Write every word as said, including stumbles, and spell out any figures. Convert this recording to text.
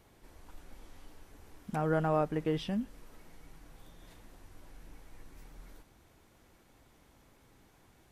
Now run our application.